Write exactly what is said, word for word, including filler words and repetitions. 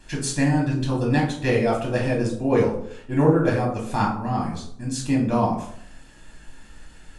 should stand until the next day after the head is boiled in order to have the fat rise and skimmed off.